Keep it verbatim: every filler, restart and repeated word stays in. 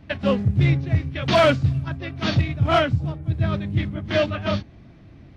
Those D Js get worse. I think I need a hearse up and down to keep it real like a